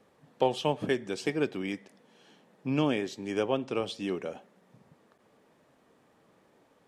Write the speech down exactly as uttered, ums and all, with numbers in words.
Pel sol fet de ser gratuït, no és ni de bon tros lliure.